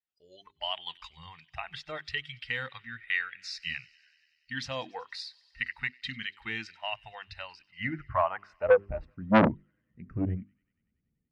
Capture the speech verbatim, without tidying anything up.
old bottle of cologne, time to start taking care of your hair and skin. Here's how it works. Take a quick two-minute quiz and Hawthorne tells you the products that are best for you, including